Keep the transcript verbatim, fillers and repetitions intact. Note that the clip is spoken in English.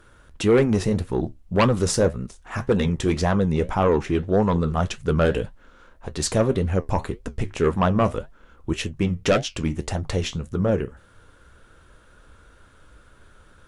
During this interval, one of the servants, happening to examine the apparel she had worn on the night of the murder, had discovered in her pocket the picture of my mother, which had been judged to be the temptation of the murderer.